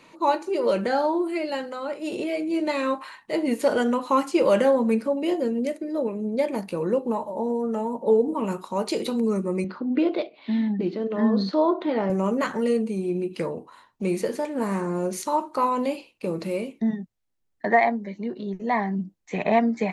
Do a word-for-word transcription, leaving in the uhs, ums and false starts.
Khó chịu ở đâu hay là nó ị hay như nào? Em chỉ sợ là nó khó chịu ở đâu mà mình không biết, rồi nhất lúc nhất là kiểu lúc nó ô nó ốm hoặc là khó chịu trong người mà mình không biết ấy, Ừm, để cho nó ừm. sốt hay là nó nặng lên thì mình, kiểu, mình sẽ rất là xót con ấy, kiểu thế. Ừm, thật ra em phải lưu ý là trẻ em trẻ